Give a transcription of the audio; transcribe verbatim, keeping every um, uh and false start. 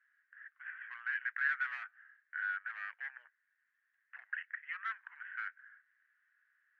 le, le preia de la, de la omul public. Eu n-am cum să